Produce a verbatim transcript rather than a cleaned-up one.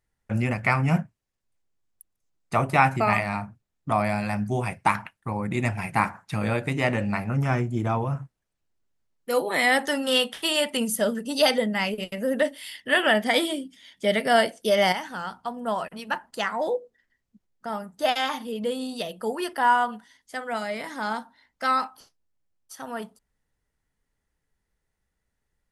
Hình như là cao nhất. Cháu trai thì này Còn à, đòi à, làm vua hải tặc rồi đi làm hải tặc. Trời ơi cái gia đình này nó nhây gì đâu á. đúng rồi á, tôi nghe cái tiền sử về cái gia đình này thì tôi rất, rất là thấy trời đất ơi, vậy là hả ông nội đi bắt cháu, còn cha thì đi dạy cứu cho con, xong rồi á hả con, xong rồi